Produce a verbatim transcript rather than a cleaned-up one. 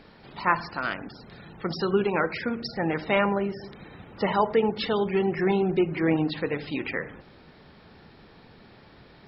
pastimes, from saluting our troops and their families to helping children dream big dreams for their future.